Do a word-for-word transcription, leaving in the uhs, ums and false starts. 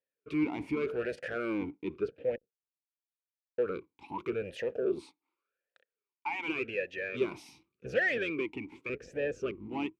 Dude, I feel like we're just kind of, at this point, sort of talking in circles. I have an idea, Jay. Yes. Is there anything that can fix this? Like, what